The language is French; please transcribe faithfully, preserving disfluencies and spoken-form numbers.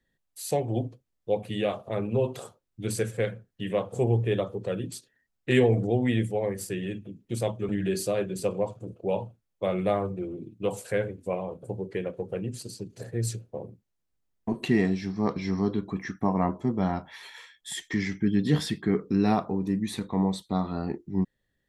son groupe. Donc, il y a un autre de ses frères qui va provoquer l'apocalypse. Et en gros, ils vont essayer de tout simplement annuler ça et de savoir pourquoi ben, l'un de leurs frères va provoquer l'apocalypse. C'est très surprenant. Ok, je vois, je vois de quoi tu parles un peu. Bah, ce que je peux te dire, c'est que là, au début, ça commence par euh, une